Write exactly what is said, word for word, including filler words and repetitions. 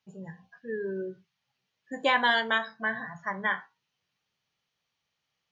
จริงอะคือ คือแกมามามาหาฉันน่ะ